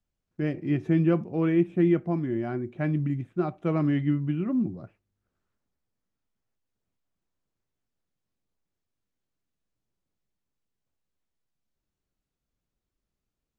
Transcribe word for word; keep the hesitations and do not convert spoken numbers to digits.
Ve yeterince oraya şey yapamıyor, yani kendi bilgisini aktaramıyor gibi bir durum mu var?